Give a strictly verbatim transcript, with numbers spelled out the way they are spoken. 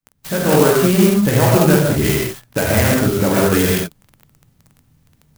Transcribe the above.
sent over a team to help investigate the hands of the alien.